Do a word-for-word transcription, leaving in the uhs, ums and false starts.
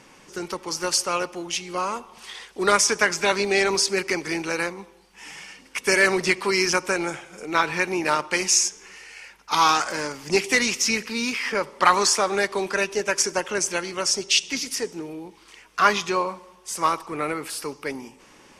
tento pozdrav stále používá. U nás se tak zdravíme jenom s Mirkem Grindlerem, kterému děkuji za ten nádherný nápis. A v některých církvích, pravoslavné konkrétně, tak se takhle zdraví vlastně čtyřicet dnů až do svátku na nebevstoupení.